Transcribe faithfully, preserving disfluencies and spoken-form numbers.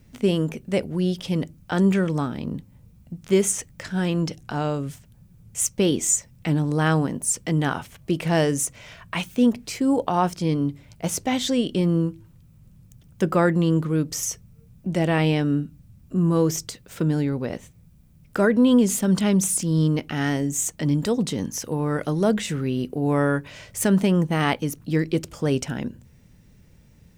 think that we can underline this kind of space and allowance enough, because I think too often, especially in the gardening groups that I am most familiar with, gardening is sometimes seen as an indulgence or a luxury or something that is your it's playtime.